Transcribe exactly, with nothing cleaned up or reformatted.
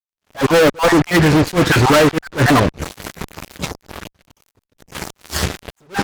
and lay all your cages and switches right here at the helm.